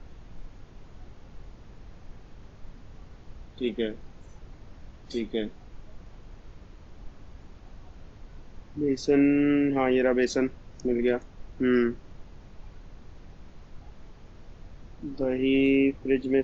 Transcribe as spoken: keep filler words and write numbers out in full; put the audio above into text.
ठीक है, ठीक है। बेसन। हाँ, ये रहा बेसन। मिल गया। हम्म। दही फ्रिज में